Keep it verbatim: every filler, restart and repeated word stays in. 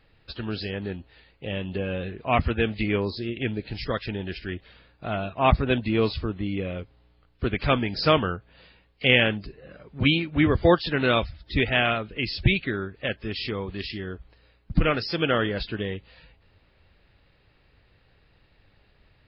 customers in and, and uh, offer them deals in the construction industry, uh, offer them deals for the uh, for the coming summer. And we we were fortunate enough to have a speaker at this show this year, put on a seminar yesterday.